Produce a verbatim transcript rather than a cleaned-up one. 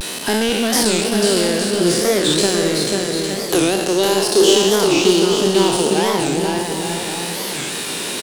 I made myself familiar with first time, but the last it should not be a novel.